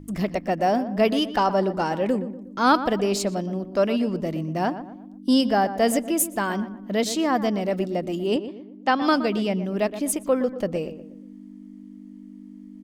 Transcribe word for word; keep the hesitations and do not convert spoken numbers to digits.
ಘಟಕದ ಗಡಿ ಕಾವಲುಗಾರರು ಆ ಪ್ರದೇಶವನ್ನು ತೊರೆಯುವುದರಿಂದ ಈಗ ತಜಿಕಿಸ್ತಾನ್ ರಶಿಯಾದ ನೆರವಿಲ್ಲದೆಯೇ ತಮ್ಮ ಗಡಿಯನ್ನು ರಕ್ಷಿಸಿಕೊಳ್ಳುತ್ತದೆ.